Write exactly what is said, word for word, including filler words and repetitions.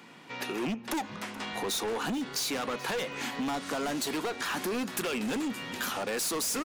듬뿍 고소한 치아바타에 맛깔난 재료가 가득 들어있는 카레 소스.